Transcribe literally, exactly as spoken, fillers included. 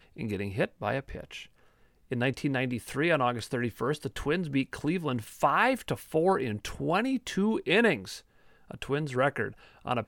in getting hit by a pitch. In nineteen ninety-three, on August thirty-first, the Twins beat Cleveland five to four in twenty-two innings, a Twins record, on a